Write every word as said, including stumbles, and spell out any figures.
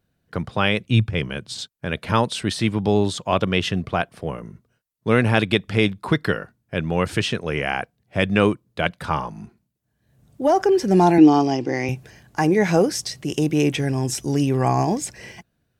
compliant e-payments, and accounts receivables automation platform. Learn how to get paid quicker and more efficiently at headnote dot com. Welcome to the Modern Law Library. I'm your host, the A B A Journal's Lee Rawls.